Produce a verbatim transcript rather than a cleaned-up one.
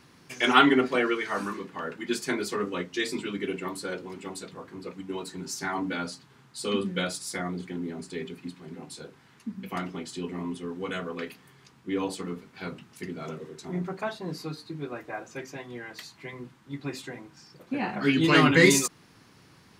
and I'm going to play a really hard marimba part, we just tend to sort of like, Jason's really good at drum set. When the drum set part comes up, we know it's going to sound best. So's mm-hmm. best sound is going to be on stage if he's playing drum set. Mm-hmm. If I'm playing steel drums or whatever, like, we all sort of have figured that out over time. I mean, percussion is so stupid like that. It's like saying you're a string, you play strings. Yeah. Or you, you play bass. I mean?